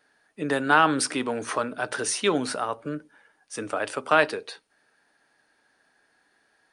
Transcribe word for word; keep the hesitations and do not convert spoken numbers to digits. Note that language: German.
in der Namensgebung von Adressierungsarten sind weit verbreitet.